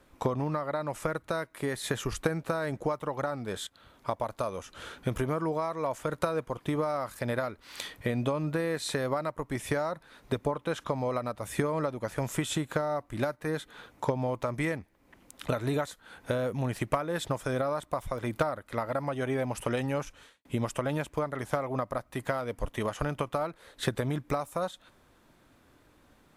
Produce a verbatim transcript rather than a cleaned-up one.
con una gran oferta que se sustenta en cuatro grandes apartados. En primer lugar, la oferta deportiva general, en donde se van a propiciar deportes como la natación, la educación física, pilates, como también las ligas eh, municipales no federadas, para facilitar que la gran mayoría de mostoleños y mostoleñas puedan realizar alguna práctica deportiva. Son en total siete mil plazas